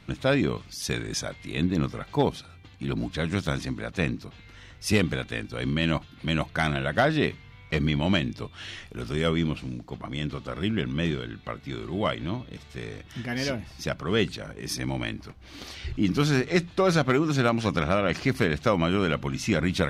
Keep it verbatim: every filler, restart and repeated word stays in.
el estadio se desatienden otras cosas y los muchachos están siempre atentos, siempre atentos. Hay menos, menos cana en la calle, es mi momento. El otro día vimos un copamiento terrible en medio del partido de Uruguay, ¿no? Este, se, se aprovecha ese momento. Y entonces, es, todas esas preguntas se las vamos a trasladar al jefe del Estado Mayor de la Policía, Richard